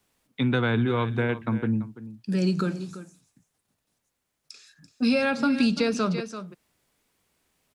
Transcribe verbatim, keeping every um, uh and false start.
in the value of that company. Very good. Here are some features of this.